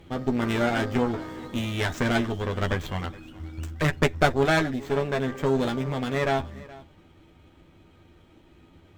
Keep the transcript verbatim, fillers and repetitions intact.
más de humanidad a Joe y hacer algo por otra persona. Espectacular, lo hicieron en el show de la misma manera.